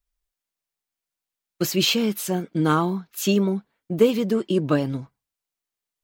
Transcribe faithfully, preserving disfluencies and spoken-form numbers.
Посвящается Нао, Тиму, Дэвиду и Бену.